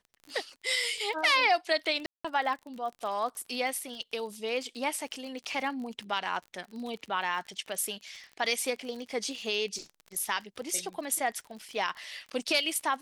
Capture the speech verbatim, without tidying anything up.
É, eu pretendo trabalhar com Botox e assim, eu vejo. E essa clínica era muito barata, muito barata. Tipo assim, parecia clínica de rede, sabe? Por isso que eu Sim. comecei a desconfiar. Porque eles estavam